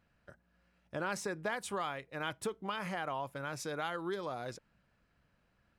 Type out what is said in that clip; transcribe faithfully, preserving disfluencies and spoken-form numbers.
And I said, that's right. And I took my hat off and I said, I realize